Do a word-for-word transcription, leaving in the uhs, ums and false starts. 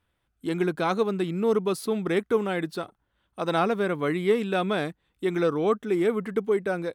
எங்களுக்காக வந்த இன்னொரு பஸ்ஸும் பிரேக் டவுன் ஆயிடுச்சாம், அதனால வேற வழியே இல்லாம எங்கள ரோட்டுலயே விட்டுட்டு போயிட்டாங்க.